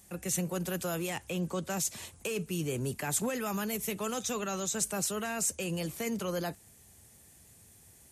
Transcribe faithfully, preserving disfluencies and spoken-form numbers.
que se encuentre todavía en cotas epidémicas. Huelva amanece con ocho grados a estas horas en el centro de la